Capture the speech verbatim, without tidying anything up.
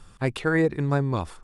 I carry it in my muff.